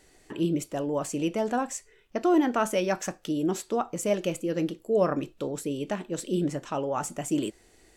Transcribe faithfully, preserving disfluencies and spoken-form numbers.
ihmisten luo siliteltäväksi, ja toinen taas ei jaksa kiinnostua ja selkeästi jotenkin kuormittuu siitä, jos ihmiset haluaa sitä silittää.